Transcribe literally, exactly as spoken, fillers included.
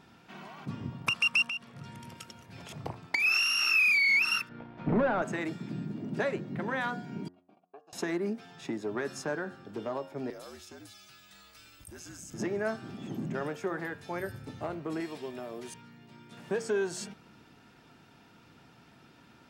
Come around, Sadie. Sadie, come around. Sadie, she's a red setter, developed from the Irish setters. This is Xena, she's a German short-haired pointer. Unbelievable nose. This is